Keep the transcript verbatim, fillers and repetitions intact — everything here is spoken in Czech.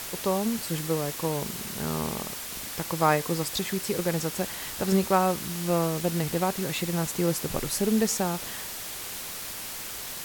o tom, což bylo jako taková jako zastřešující organizace. Ta vznikla v, ve dnech devátého až jedenáctého listopadu sedmdesát.